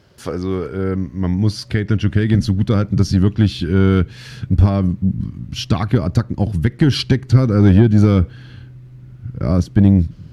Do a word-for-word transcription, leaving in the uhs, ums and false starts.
Also äh, man muss Caitlin Chookagian zugutehalten, dass sie wirklich äh, ein paar starke Attacken auch weggesteckt hat. Also hier dieser ja, Spinning